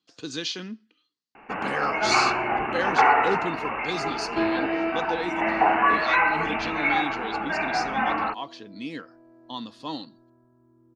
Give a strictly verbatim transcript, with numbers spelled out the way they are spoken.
position, the Bears. The Bears are open for business, man. Let the, I don't know who the general manager is, but he's going to sound like an auctioneer on the phone.